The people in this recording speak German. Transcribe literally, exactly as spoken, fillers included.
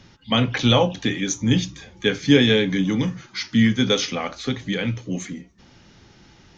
Man glaubte es nicht, der vierjährige Junge spielte das Schlagzeug wie ein Profi.